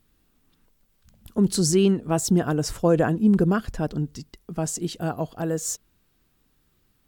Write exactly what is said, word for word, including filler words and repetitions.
um zu sehen, was mir alles Freude an ihm gemacht hat und was ich äh, auch alles